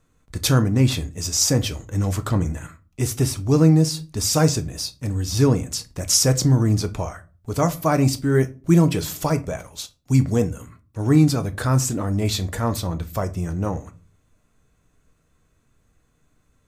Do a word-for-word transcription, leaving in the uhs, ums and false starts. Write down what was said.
Determination is essential in overcoming them. It's this willingness, decisiveness, and resilience that sets Marines apart. With our fighting spirit, we don't just fight battles, we win them. Marines are the constant our nation counts on to fight the unknown.